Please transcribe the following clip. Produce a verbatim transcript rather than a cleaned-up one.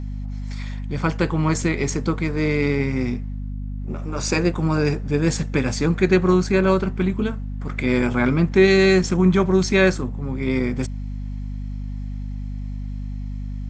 Le falta como ese, ese toque de... No, no sé, de como de, de desesperación que te producía las otras películas. Porque realmente, según yo, producía eso. Como que...